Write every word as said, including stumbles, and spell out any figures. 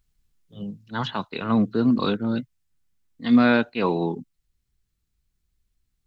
Ừ, năm sáu tiếng là cũng tương đối rồi, nhưng mà kiểu